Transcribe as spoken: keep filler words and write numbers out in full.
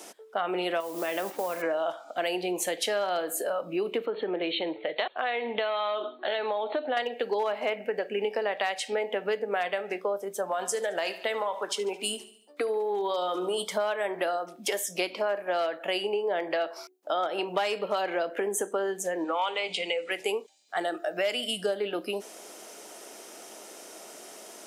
Kamini Rao madam for uh, arranging such a uh, beautiful simulation setup, and, uh, and I'm also planning to go ahead with the clinical attachment with madam because it's a once in a lifetime opportunity to uh, meet her and uh, just get her uh, training and uh, uh, imbibe her uh, principles and knowledge and everything, and I'm very eagerly looking